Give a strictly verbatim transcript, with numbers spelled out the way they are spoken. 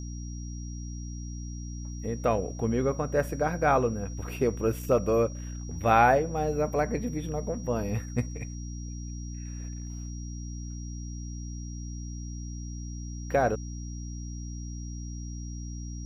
Então, comigo acontece gargalo, né? Porque o processador vai, mas a placa de vídeo não acompanha. Cara,